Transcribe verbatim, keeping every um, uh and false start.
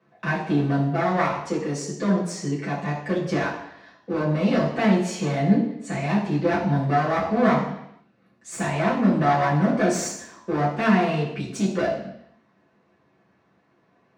arti membawa 这个是动词 kata kerja. 我没有带钱 saya tidak membawa uang. Saya membawa notes 我带笔记本.